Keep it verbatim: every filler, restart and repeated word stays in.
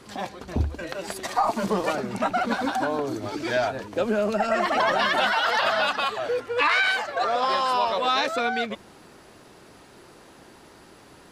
Dạ. Đúng luôn đó. Quá sao mình